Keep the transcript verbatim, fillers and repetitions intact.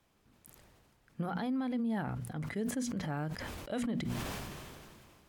Nur einmal im Jahr, am kürzesten Tag, öffnet die